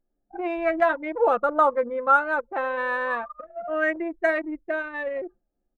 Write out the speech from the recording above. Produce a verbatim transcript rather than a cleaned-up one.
นี่อยากมีผัวตลกอย่างนี้มากอะค่ะโอ้ยดีใจดีใจ